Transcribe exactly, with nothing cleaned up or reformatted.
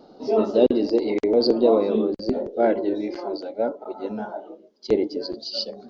ryagize ibibazo by'abayobozi baryo bifuzaga kugena icyerekezo cy'ishyaka